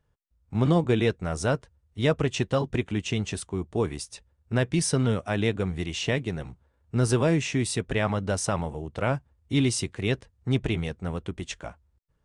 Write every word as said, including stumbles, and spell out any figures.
Много лет назад я прочитал приключенческую повесть, написанную Олегом Верещагиным, называющуюся «Прямо до самого утра» или «Секрет неприметного тупичка».